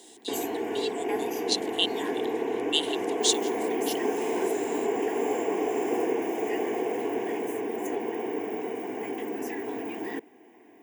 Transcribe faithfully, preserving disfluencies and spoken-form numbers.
Even the meat-eaters should be married. They have their social function.